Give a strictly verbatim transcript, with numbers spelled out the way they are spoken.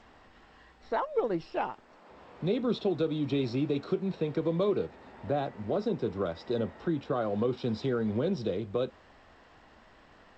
So I'm really shocked. Neighbors told W J Z they couldn't think of a motive. That wasn't addressed in a pretrial motions hearing Wednesday, but